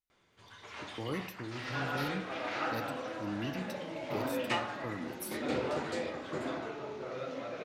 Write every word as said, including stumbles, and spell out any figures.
The boy told him then that he needn't get two permits.